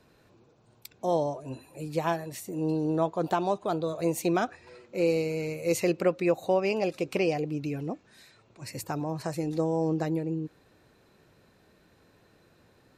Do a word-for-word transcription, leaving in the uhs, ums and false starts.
O ya no contamos cuando encima eh, es el propio joven el que crea el vídeo, ¿no? Pues estamos haciendo un daño